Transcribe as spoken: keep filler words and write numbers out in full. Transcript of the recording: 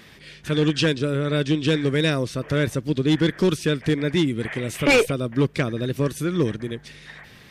stanno raggiungendo, raggiungendo Venaus attraverso appunto dei percorsi alternativi, perché la strada sì. è stata bloccata dalle forze dell'ordine.